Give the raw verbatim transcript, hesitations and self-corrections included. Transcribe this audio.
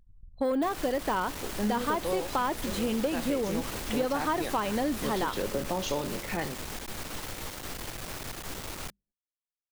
होना करता दहाचे पाच झेंडे घेऊन व्यवहार फायनल झाला.